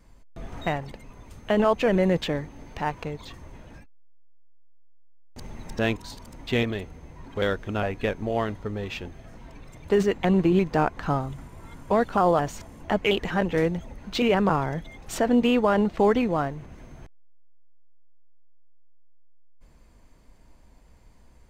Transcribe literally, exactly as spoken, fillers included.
and an ultra miniature package. Thanks, Jamie. Where can I get more information? Visit N V dot com or call us at eight hundred G M R seventy-one forty-one.